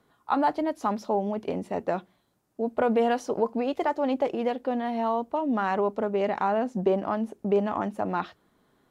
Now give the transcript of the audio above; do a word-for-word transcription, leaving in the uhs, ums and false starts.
Omdat je het soms gewoon moet inzetten. We proberen zo, we weten dat we niet ieder kunnen helpen, maar we proberen alles binnen, ons, binnen onze macht.